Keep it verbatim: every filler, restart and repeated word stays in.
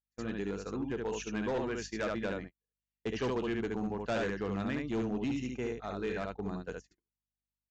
della salute possono evolversi rapidamente e ciò potrebbe comportare aggiornamenti o modifiche alle raccomandazioni.